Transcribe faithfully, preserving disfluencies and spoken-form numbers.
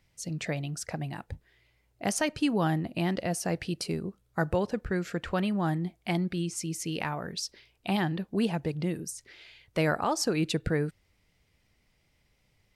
trainings coming up. S I P one and S I P two are both approved for twenty-one N B C C hours, and we have big news. They are also each approved